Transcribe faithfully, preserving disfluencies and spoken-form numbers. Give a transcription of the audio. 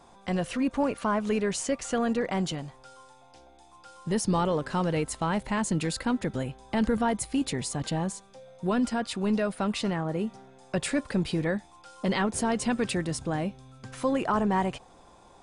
and a three point five liter six-cylinder engine. This model accommodates five passengers comfortably and provides features such as one-touch window functionality, a trip computer, an outside temperature display, fully automatic